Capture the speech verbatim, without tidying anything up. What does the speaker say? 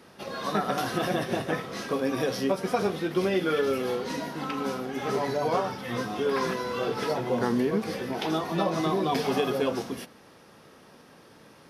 Comme énergie. Parce que ça, ça vous a donné le... Je renvoie de... Camille. On a, on a, on a, on a imposé de faire beaucoup de choses.